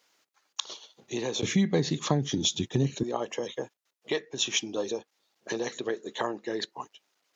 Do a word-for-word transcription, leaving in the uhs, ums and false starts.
It has a few basic functions to connect to the eye tracker, get position data, and activate the current gaze point.